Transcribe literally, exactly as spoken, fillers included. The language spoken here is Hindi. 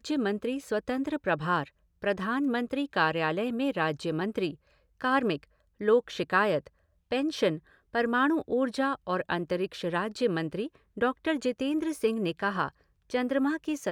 राज्य मंत्री स्वतंत्र प्रभार, प्रधानमंत्री कार्यालय में राज्य मंत्री, कार्मिक, लोक शिकायत, पेंशन, परमाणु ऊर्जा और अंतरिक्ष राज्य मंत्री डॉक्टर जितेंद्र सिंह ने कहा, चंद्रमा की